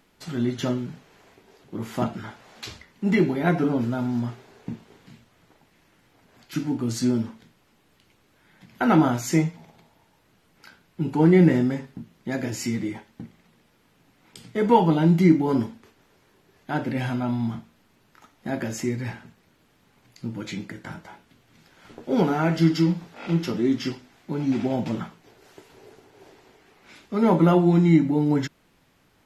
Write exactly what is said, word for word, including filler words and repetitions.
religion Rufana. Ndị Igbo ya dụrụ na mma. Chukwu gozie unu. Ana m asị nke onye na-eme ya gaziere ya. Ebe ọbụla ndị Igbo nọ adịrị ha na mma ya gaziere ha n'ụbọchị nke tata. O nwere ajụjụ m chọrọ ịjụ onye Igbo ọbụla. Onye ọbụla wụ onye Igbo nweju